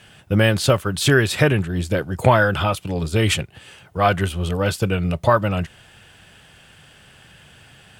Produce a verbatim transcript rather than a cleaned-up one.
The man suffered serious head injuries that required hospitalization. Rogers was arrested in an apartment on